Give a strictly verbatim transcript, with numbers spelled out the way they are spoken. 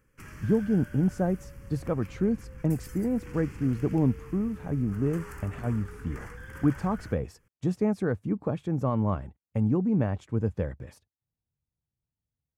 You'll gain insights, discover truths, and experience breakthroughs that will improve how you live and how you feel. With Talkspace, just answer a few questions online, and you'll be matched with a therapist.